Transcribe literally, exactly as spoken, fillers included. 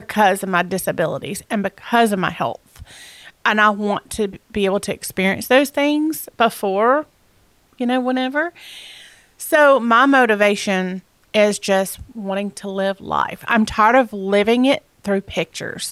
because of my disabilities and because of my health. And I want to be able to experience those things before, you know, whenever. So my motivation is just wanting to live life. I'm tired of living it through pictures.